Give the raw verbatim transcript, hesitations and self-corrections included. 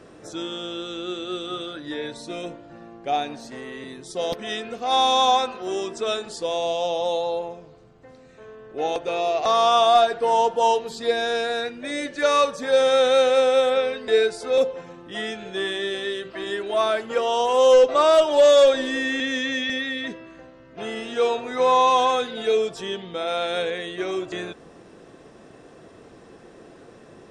是耶稣甘心受贫寒无珍守，我的爱多奉献你脚前，耶稣因你并万有满我意，你永远有尽美有尽。